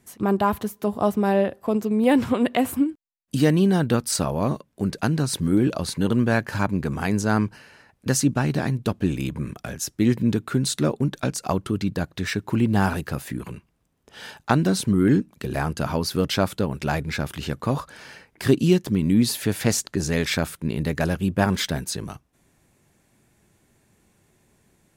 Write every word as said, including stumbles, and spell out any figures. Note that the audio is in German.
Man darf das durchaus mal konsumieren und essen. Janina Dotzauer und Anders Möhl aus Nürnberg haben gemeinsam, dass sie beide ein Doppelleben als bildende Künstler und als autodidaktische Kulinariker führen. Anders Möhl, gelernter Hauswirtschafter und leidenschaftlicher Koch, kreiert Menüs für Festgesellschaften in der Galerie Bernsteinzimmer.